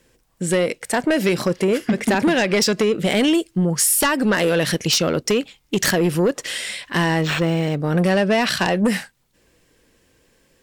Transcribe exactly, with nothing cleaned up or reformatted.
זה קצת מביך אותי, וקצת מרגש אותי, ואין לי מושג מה היא הולכת לשאול אותי, התחייבות, אז בואו נגלה ביחד.